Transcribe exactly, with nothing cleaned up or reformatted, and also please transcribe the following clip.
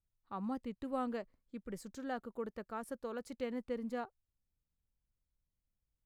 அம்மா திட்டுவாங்க, இப்படி சுற்றுலாக்கு கொடுத்த காச தொலைச்சுட்டேன்னு தெரிஞ்சா.